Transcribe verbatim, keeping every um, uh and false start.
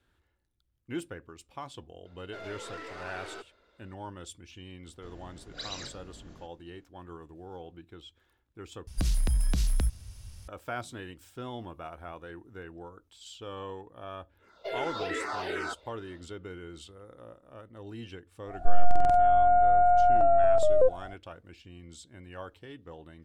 Newspaper is possible, but it, they're such vast, enormous machines. They're the ones that Thomas Edison called the eighth wonder of the world because they're so... A fascinating film about how they, they worked. So uh, all of those things, part of the exhibit is uh, an elegiac photograph we found of two massive linotype machines in the arcade building